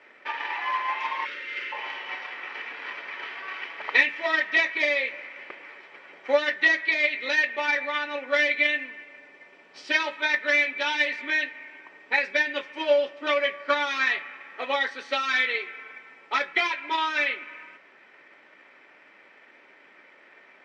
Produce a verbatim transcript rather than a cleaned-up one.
And for a decade, for a decade led by Ronald Reagan, self-aggrandizement has been the full-throated cry of our society. I've got mine.